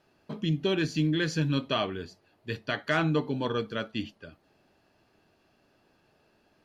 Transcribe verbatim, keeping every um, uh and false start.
Pintores ingleses notables, destacando como retratista.